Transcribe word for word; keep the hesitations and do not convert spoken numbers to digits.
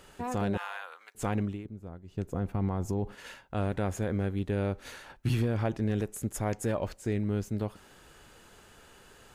ja, seine, genau. mit seinem Leben, sage ich jetzt einfach mal so, äh, dass er immer wieder, wie wir halt in der letzten Zeit sehr oft sehen müssen, doch